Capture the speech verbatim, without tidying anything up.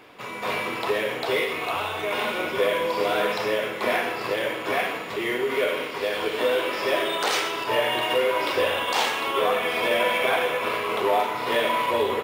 Step kick, step slide, step tap, step tap. Here we go. Step to front, step, step to front, step. Rock, step back, rock, step forward.